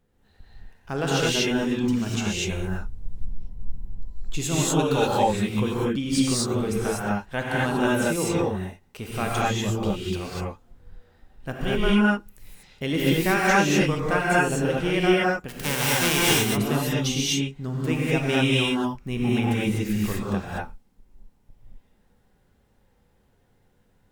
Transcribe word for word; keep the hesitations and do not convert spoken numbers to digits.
Alla scena dell'ultima cena ci sono due cose che colpiscono questa raccomandazione che fa Gesù a Pietro. La prima è l'efficacia e l'importanza della preghiera perché la fede dei nostri amici non venga meno nei momenti di difficoltà.